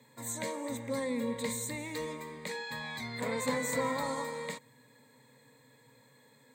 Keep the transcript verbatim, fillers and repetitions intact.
It was plain to see, 'cause I saw